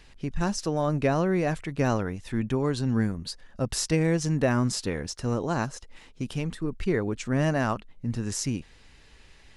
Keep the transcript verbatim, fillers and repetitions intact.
He passed along gallery after gallery, through doors and rooms, upstairs and downstairs, till at last he came to a pier which ran out into the sea.